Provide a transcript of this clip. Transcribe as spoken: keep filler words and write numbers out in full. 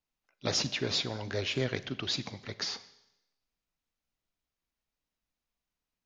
La situation langagière est tout aussi complexe.